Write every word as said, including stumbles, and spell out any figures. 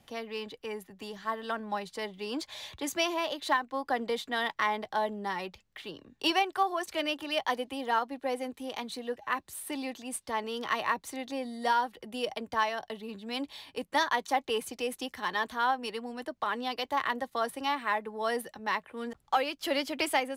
Care range is the हाइलुरॉन moisture range, जिसमें है एक shampoo, conditioner and a night cream. Event को host करने के लिए अदिति राव भी प्रेजेंट थी and she look absolutely stunning. I absolutely loved the entire arrangement. इतना अच्छा टेस्टी टेस्टी खाना था, मेरे मुंह में तो पानी आ गया था। And the first thing I had was macros, और ये छोटे छोटे साइजेस